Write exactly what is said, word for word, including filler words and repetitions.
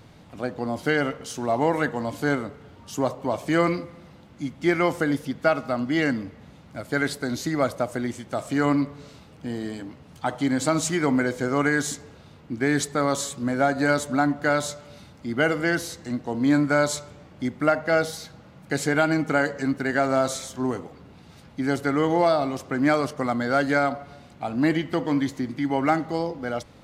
reconocer su labor, reconocer su actuación y quiero felicitar también, hacer extensiva esta felicitación eh, a quienes han sido merecedores de estas medallas blancas y verdes, encomiendas y placas que serán entre, entregadas luego. Y desde luego a los premiados con la medalla al mérito con distintivo blanco de las